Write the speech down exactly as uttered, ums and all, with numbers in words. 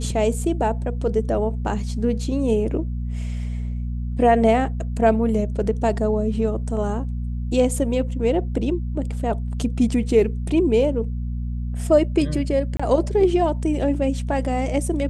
deixar esse bar para poder dar uma parte do dinheiro pra, né, pra mulher poder pagar o agiota lá. E essa minha primeira prima, que foi a que pediu dinheiro primeiro, foi pedir o Hum. dinheiro pra outra agiota ao invés de pagar essa minha